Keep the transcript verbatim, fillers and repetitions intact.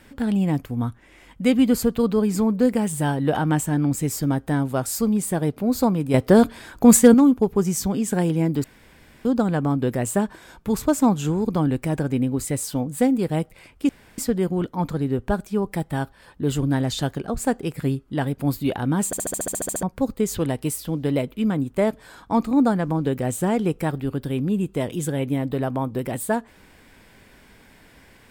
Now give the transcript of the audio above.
Par Lina Touma. Début de ce tour d'horizon de Gaza, le Hamas a annoncé ce matin avoir soumis sa réponse au médiateur concernant une proposition israélienne de dans la bande de Gaza pour soixante jours dans le cadre des négociations indirectes qui se déroulent entre les deux parties au Qatar. Le journal Al-Sharq Al-Awsat écrit « La réponse du Hamas a porté sur la question de l'aide humanitaire entrant dans la bande de Gaza, l'écart du retrait militaire israélien de la bande de Gaza